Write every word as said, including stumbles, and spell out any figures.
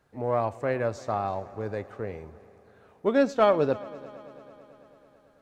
more Alfredo style with a cream. We're going to start with a